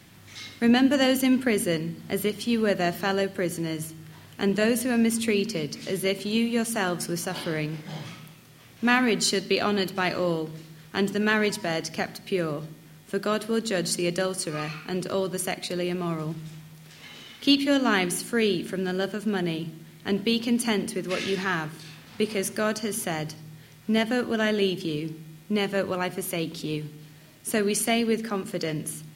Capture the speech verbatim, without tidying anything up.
Remember those in prison as if you were their fellow prisoners, and those who are mistreated as if you yourselves were suffering. Marriage should be honoured by all, and the marriage bed kept pure, for God will judge the adulterer and all the sexually immoral. Keep your lives free from the love of money, and be content with what you have, because God has said, "Never will I leave you, never will I forsake you." So we say with confidence,